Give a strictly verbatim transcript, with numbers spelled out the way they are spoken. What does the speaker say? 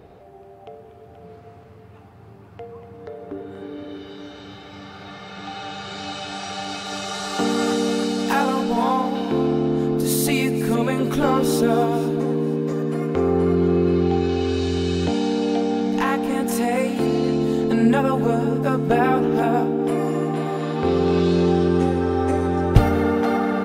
Closer, I can't take another word about her.